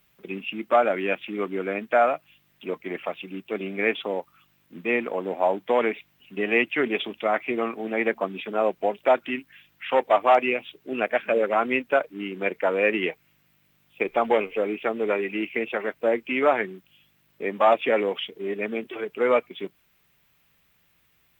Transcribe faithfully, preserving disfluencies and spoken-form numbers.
principal había sido violentada, lo que le facilitó el ingreso de él o los autores del hecho y le sustrajeron un aire acondicionado portátil, ropas varias, una caja de herramientas y mercadería. Se están bueno, realizando las diligencias respectivas en, en base a los elementos de prueba que se